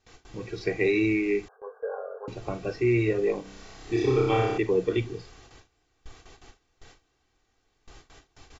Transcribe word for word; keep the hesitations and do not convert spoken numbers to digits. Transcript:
mucho C G I, mucha, mucha fantasía, digamos, disfruto más tipo de películas.